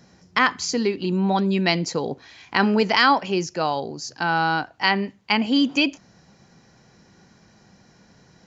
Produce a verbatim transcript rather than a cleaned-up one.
absolutely monumental. And without his goals, uh, and and he did